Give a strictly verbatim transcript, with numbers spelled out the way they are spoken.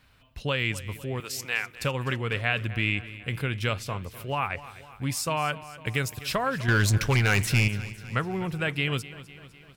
plays before the snap, tell everybody where they had to be, and could adjust on the fly. We saw it against the Chargers in twenty nineteen. Remember we went to that game, it was